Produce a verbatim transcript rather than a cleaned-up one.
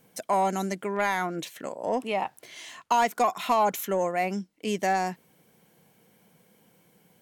on on the ground floor. Yeah. I've got hard flooring, either